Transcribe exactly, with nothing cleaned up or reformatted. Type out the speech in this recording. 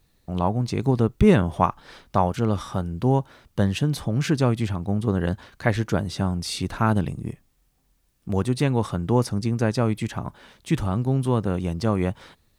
劳工结构的变化，导致了很多本身从事教育剧场工作的人开始转向其他的领域。我就见过很多曾经在教育剧场剧团工作的演教员，